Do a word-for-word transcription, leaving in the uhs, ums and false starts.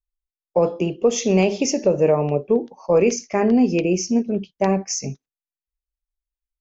Ο τύπος συνέχισε το δρόμο του, χωρίς καν να γυρίσει να τον κοιτάξει